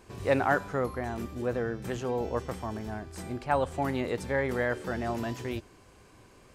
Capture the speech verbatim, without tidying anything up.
An art program, whether visual or performing arts. In California, it's very rare for an elementary